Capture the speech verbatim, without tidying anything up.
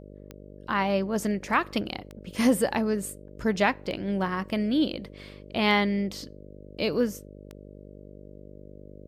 I wasn't attracting it because I was projecting lack and need. And it was